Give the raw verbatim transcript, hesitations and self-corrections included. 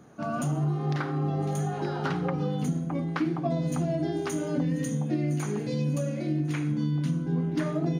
Keep on spending sunny things this way. We're gonna